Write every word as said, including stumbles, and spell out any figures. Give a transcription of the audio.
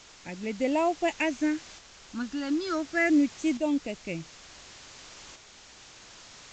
Agbledelawo ƒe azã. Moslemiwo ƒe ŋutidɔŋkeke.